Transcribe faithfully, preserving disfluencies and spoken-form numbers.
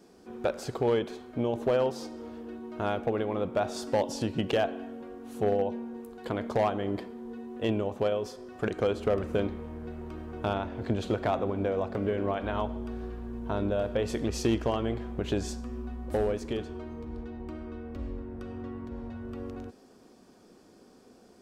Betws-y-Coed, North Wales, uh, probably one of the best spots you could get for kind of climbing in North Wales, pretty close to everything. Uh, I can just look out the window like I'm doing right now and uh, basically sea climbing, which is always good.